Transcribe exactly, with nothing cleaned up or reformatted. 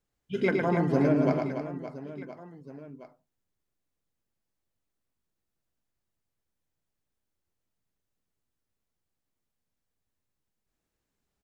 شكلك بقى من زمان بقى.